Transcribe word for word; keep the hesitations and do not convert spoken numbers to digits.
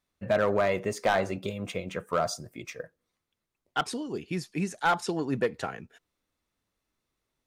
a better way, this guy is a game changer for us in the future. Absolutely. He's he's absolutely big time.